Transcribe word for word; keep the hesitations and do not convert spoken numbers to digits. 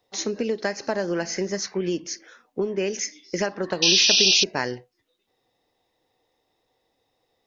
Són pilotats per adolescents escollits, un d'ells és el protagonista principal.